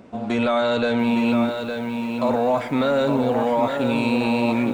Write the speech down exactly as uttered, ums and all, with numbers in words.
رب العالمين الرحمن الرحيم